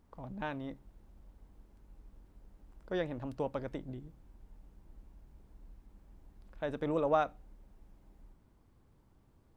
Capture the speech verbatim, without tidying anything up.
ก่อนหน้านี้ก็ยังเห็นทำตัวปกติดีใครจะไปรู้แล้วว่า